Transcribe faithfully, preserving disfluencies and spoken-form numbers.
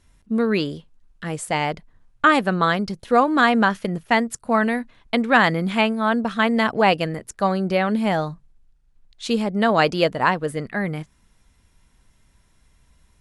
"Marie," I said, "I've a mind to throw my muff in the fence corner and run and hang on behind that wagon that's going downhill." She had no idea that I was in earnest.